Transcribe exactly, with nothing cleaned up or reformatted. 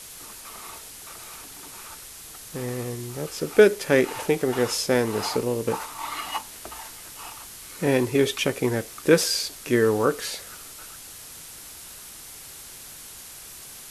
And that's a bit tight. I think I'm going to sand this a little bit. And here's checking that this gear works.